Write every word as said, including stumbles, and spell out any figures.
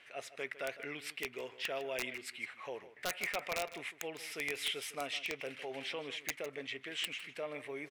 w aspektach ludzkiego ciała i ludzkich chorób. Takich aparatów w Polsce jest szesnaście. Ten połączony szpital będzie pierwszym szpitalem województwa